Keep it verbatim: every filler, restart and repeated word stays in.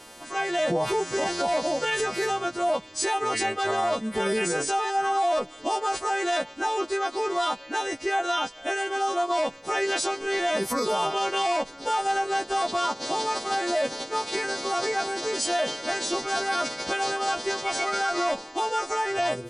Bailemos cumpliendo medio kilómetro, se abrocha el maillot, porque se sabe ganador. Omar Fraile, la última curva, la de izquierdas, en el velódromo. Fraile sonríe, cómo no, va a ganar la etapa. Omar Fraile no quiere todavía rendirse en su pedal, pero le va a dar tiempo a celebrarlo. Omar Fraile